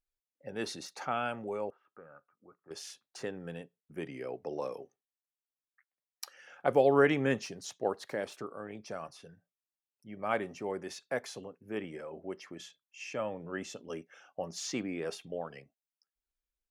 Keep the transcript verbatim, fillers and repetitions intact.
And this is time well spent with this ten minute video below. I've already mentioned sportscaster Ernie Johnson. You might enjoy this excellent video, which was shown recently on C B S Morning.